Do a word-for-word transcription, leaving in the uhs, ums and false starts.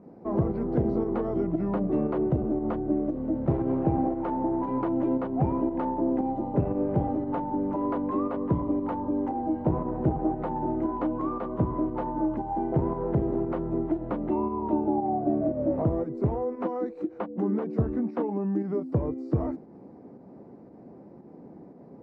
A hundred things I'd rather do. I don't like when they try controlling me, the thoughts I